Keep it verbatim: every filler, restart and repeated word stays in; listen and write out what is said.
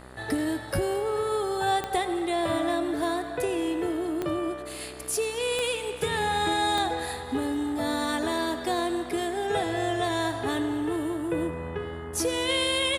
Kekuatan dalam hatimu, cinta mengalahkan kelelahanmu. Cinta